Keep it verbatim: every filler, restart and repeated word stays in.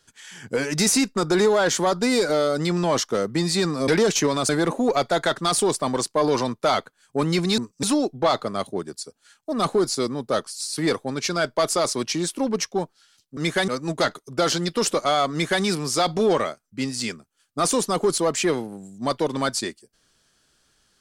Действительно, доливаешь воды э, немножко, бензин легче у нас наверху, а так как насос там расположен так, он не внизу бака находится, он находится, ну так, сверху, он начинает подсасывать через трубочку, механизм, ну как, даже не то что, а механизм забора бензина. Насос находится вообще в моторном отсеке.